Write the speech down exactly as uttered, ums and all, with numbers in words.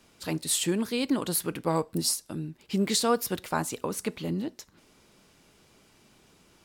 anstrengendes Schönreden oder es wird überhaupt nicht ähm, hingeschaut, es wird quasi ausgeblendet.